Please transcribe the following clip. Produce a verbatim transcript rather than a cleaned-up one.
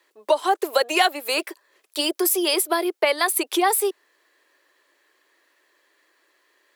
ਬਹੁਤ ਵਧੀਆ ਵਿਵੇਕ! ਕੀ ਤੁਸੀਂ ਇਸ ਬਾਰੇ ਪਹਿਲਾਂ ਸਿੱਖਿਆ ਸੀ?